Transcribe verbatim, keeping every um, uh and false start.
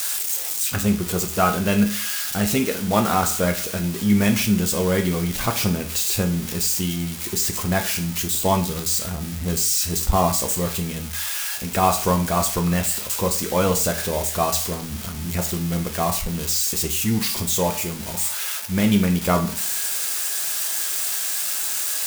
I think because of that. And then I think one aspect, and you mentioned this already, or you touched on it, Tim, is the is the connection to sponsors. Um, his his past of working in, in Gazprom, Gazprom Neft, of course, the oil sector of Gazprom. Um, you have to remember Gazprom is, is a huge consortium of many, many governments.